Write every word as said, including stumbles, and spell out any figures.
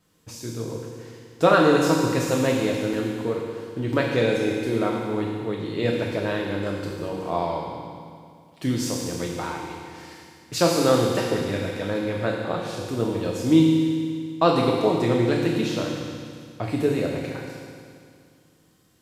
dolog. Talán én ezt akkor kezdtem megérteni, amikor mondjuk megkérdeznék tőlem, hogy, hogy érdekel engem, nem tudom, a tűlszoknya vagy bármi. És azt mondanám, hogy dehogy érdekel engem, hát azt sem tudom, hogy az mi, addig a pontig, amíg lett egy kislány, akit ez érdekelt.